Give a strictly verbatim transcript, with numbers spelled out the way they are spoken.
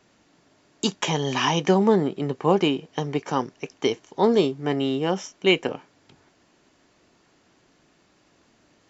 It can lie dormant in the body and become active only many years later.